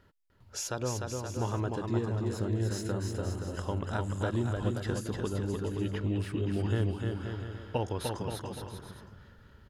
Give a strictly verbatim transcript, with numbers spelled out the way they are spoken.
سلام, محمد علی رمضانی هستم. میخوام اولین پادکست خودم رو با یک موضوع مهم آغاز کنم.